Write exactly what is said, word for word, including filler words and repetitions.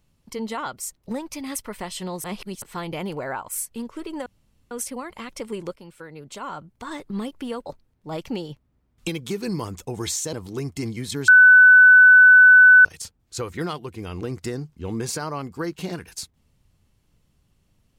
in jobs. LinkedIn has professionals we find anywhere else, including those who aren't actively looking for a new job, but might be open, like me. In a given month, over seven of LinkedIn users. So if you're not looking on LinkedIn, you'll miss out on great candidates